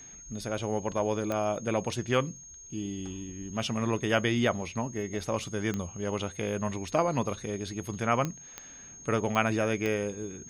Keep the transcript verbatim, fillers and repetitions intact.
en este caso como portavoz de la, de la oposición, y más o menos lo que ya veíamos, ¿no? que, que estaba sucediendo. Había cosas que no nos gustaban, otras que, que sí que funcionaban, pero con ganas ya de que